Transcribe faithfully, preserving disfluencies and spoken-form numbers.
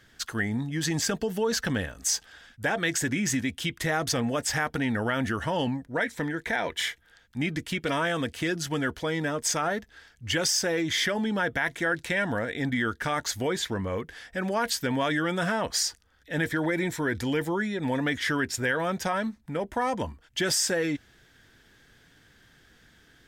screen using simple voice commands. That makes it easy to keep tabs on what's happening around your home right from your couch. Need to keep an eye on the kids when they're playing outside? Just say, "Show me my backyard camera" into your Cox voice remote and watch them while you're in the house. And if you're waiting for a delivery and want to make sure it's there on time, no problem. Just say,